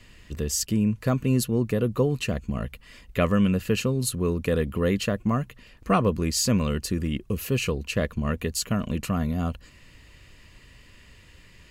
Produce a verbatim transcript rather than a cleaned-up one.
this scheme, companies will get a gold check mark. Government officials will get a gray check mark, probably similar to the official check mark it's currently trying out.